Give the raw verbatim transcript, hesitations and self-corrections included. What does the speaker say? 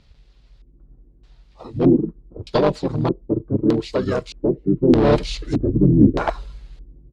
El mur estava format per carreus tallats pocs irregulars i de gran mida.